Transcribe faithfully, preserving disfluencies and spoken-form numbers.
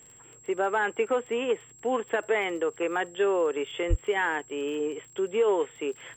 Si va avanti così, pur sapendo che maggiori scienziati, studiosi